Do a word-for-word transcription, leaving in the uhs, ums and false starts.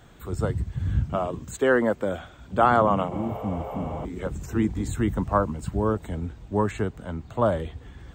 It was like uh, staring at the dial on a, you have three, these three compartments, work and worship and play.